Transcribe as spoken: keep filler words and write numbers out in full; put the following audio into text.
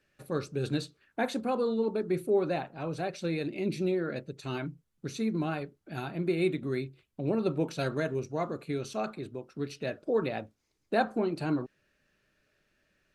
first business. Actually, probably a little bit before that. I was actually an engineer at the time, received my uh, M B A degree, and one of the books I read was Robert Kiyosaki's book, Rich Dad, Poor Dad. At that point in time,